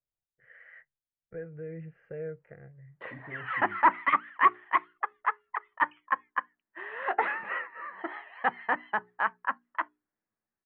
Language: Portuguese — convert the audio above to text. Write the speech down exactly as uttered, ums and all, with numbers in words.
Meu Deus do céu, cara. Então, assim.